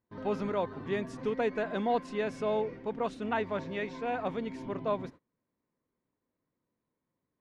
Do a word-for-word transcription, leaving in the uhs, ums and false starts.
po zmroku, więc tutaj te emocje są po prostu najważniejsze, a wynik sportowy